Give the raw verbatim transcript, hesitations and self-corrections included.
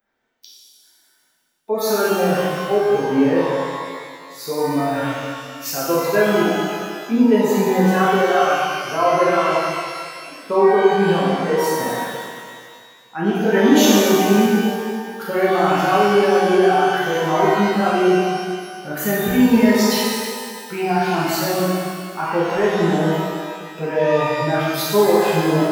Posledné obdobie som sa dosť veľmi intenzívne zaoberal touto knihou Ester. A niektoré myšlienky, ktoré ma zaujali a ktoré ma utýkali, chcem priniesť, prinášam sem ako predmet pre našu spoločnú